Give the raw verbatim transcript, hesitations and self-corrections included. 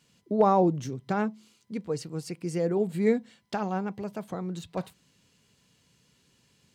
o áudio, tá? Depois, se você quiser ouvir, tá lá na plataforma do Spotify.